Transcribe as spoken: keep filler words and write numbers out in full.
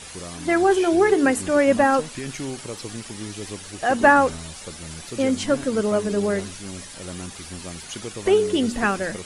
There wasn't a word in my story about... about... and choked a little over the word. Baking powder.